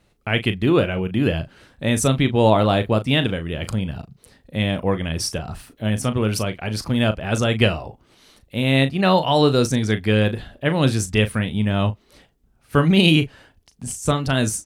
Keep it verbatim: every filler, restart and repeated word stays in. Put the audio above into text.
I could do it, I would do that. And some people are like, well, at the end of every day, I clean up and organize stuff. And some people are just like, I just clean up as I go. And, you know, all of those things are good. Everyone's just different, you know. For me, sometimes